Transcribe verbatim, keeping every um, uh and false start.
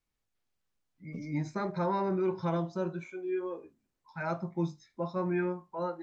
İnsan tamamen böyle karamsar düşünüyor. Hayata pozitif bakamıyor falan.